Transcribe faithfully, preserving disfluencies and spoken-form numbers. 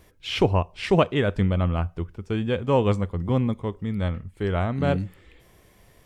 soha, soha életünkben nem láttuk. Tehát, hogy ugye dolgoznak ott gondnokok, mindenféle ember, mm.